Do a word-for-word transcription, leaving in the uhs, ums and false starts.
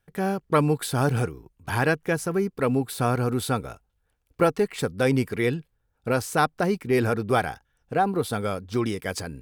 का प्रमुख सहरहरू भारतका सबै प्रमुख सहरहरूसँग प्रत्यक्ष दैनिक रेल र साप्ताहिक रेलहरूद्वारा राम्रोसँग जोडिएका छन्।